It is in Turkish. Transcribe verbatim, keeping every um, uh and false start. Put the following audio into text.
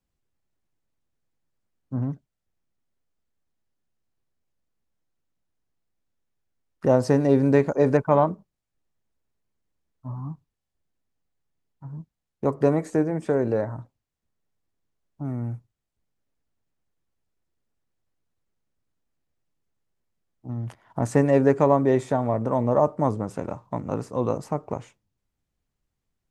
Hı hı. Yani senin evinde evde kalan. Aha, aha. Yok, demek istediğim şöyle. Hmm, hmm. Ha, senin evde kalan bir eşyan vardır. Onları atmaz mesela. Onları o da saklar.